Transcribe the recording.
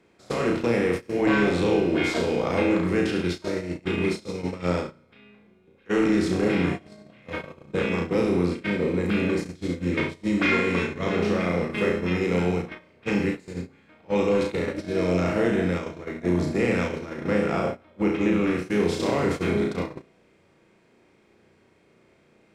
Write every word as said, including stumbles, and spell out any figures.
started playing at four years old, so I would venture to say it was some of my earliest memories uh, that my brother was, you know, letting me listen to, you know, Stevie Ray and Robin Trial and Frank Marino and Hendrix and all of those cats, you know, and I heard it and I was like, it was then, I was like, man, I would literally feel sorry for the guitar.